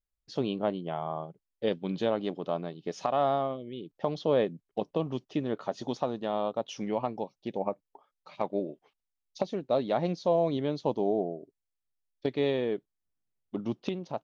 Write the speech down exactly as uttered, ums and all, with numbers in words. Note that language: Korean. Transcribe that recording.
성 인간이냐의 문제라기보다는 이게 사람이 평소에 어떤 루틴을 가지고 사느냐가 중요한 것 같기도 하- 하고, 사실 나 야행성이면서도 되게 루틴